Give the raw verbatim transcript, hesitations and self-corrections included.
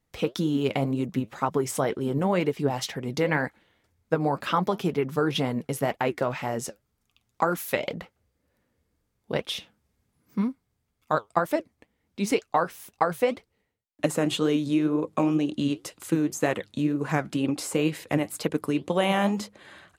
picky and you'd be probably slightly annoyed if you asked her to dinner. The more complicated version is that Aiko has A R F I D, which, hmm? Ar- A R F I D? Do you say A R F- A R F I D? Essentially, you only eat foods that you have deemed safe, and it's typically bland,